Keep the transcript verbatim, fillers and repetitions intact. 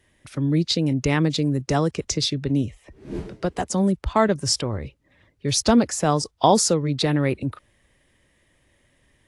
from reaching and damaging the delicate tissue beneath. But that's only part of the story. Your stomach cells also regenerate incredibly.